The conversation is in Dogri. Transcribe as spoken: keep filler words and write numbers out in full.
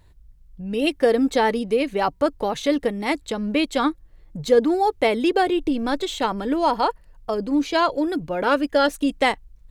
में कर्मचारी दे व्यापक कौशल कन्नै चंभे च आं। जदूं ओह् पैह्ली बारी टीमा च शामल होआ हा, अदूं शा उन बड़ा विकास कीता ऐ।